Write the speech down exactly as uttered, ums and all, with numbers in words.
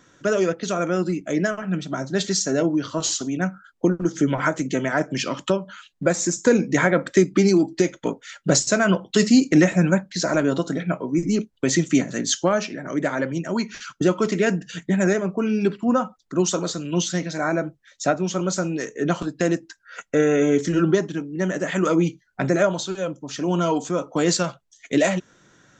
بداوا يركزوا على بلدي. اي نعم احنا مش ما عندناش لسه دوري خاص بينا، كله في مرحله الجامعات مش اكتر، بس ستيل دي حاجه بتبني وبتكبر. بس انا نقطتي اللي احنا نركز على الرياضات اللي احنا اوريدي كويسين فيها، زي السكواش اللي احنا اوريدي عالميين قوي، وزي كره اليد اللي احنا دايما كل بطوله بنوصل مثلا نص نهائي كاس العالم، ساعات بنوصل مثلا ناخد الثالث. في الاولمبياد بنعمل اداء حلو قوي، عندنا لعيبه مصريه في برشلونه وفرق كويسه. الاهلي